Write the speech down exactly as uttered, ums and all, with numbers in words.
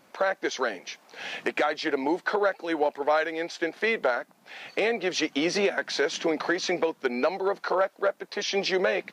practice range. It guides you to move correctly while providing instant feedback and gives you easy access to increasing both the number of correct repetitions you make